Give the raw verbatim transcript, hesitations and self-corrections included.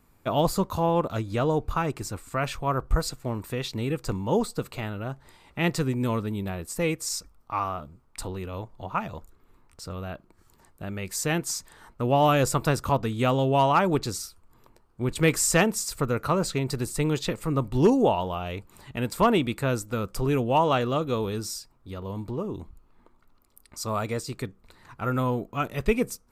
Also called a yellow pike, is a freshwater perciform fish native to most of Canada and to the northern United States, uh, Toledo, Ohio. So that that makes sense. The walleye is sometimes called the yellow walleye, which is which makes sense for their color scheme to distinguish it from the blue walleye. And it's funny because the Toledo walleye logo is yellow and blue. So I guess you could, I don't know, I think it's